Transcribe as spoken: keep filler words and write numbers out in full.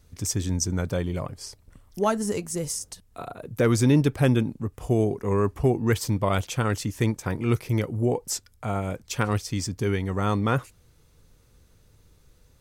decisions in their daily lives. Why does it exist? Uh, there was an independent report or a report written by a charity think tank looking at what uh, charities are doing around math.